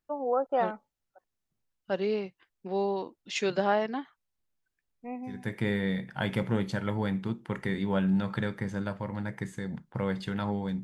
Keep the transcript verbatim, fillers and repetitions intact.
तो हुआ क्या? अ- अरे, वो Shudha है ना। Ujú. Decirte que hay que aprovechar la juventud porque igual no creo que esa es la forma en la que se aproveche una juventud.